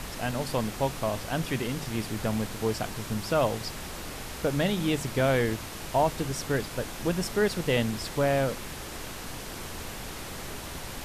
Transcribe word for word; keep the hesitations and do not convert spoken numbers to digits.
and also on the podcast and through the interviews we've done with the voice actors themselves. But many years ago, after the Spirits, like when the Spirits Within, Square